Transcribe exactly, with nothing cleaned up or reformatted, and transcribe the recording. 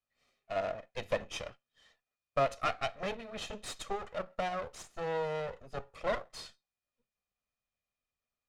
uh, adventure. But I, I, maybe we should talk about the the plot.